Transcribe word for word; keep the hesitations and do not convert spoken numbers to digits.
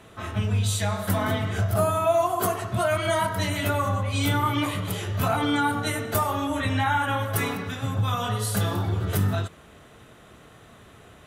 We shall find old, but I'm not that old. Young, but I'm not that bold. And I don't think the world is sold.